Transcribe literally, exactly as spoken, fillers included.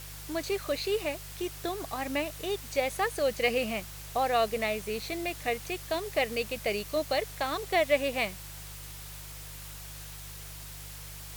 मुझे खुशी है कि तुम और मैं एक जैसा सोच रहे हैं और ऑर्गेनाइज़ेशन में खर्चे कम करने के तरीकों पर काम कर रहे हैं।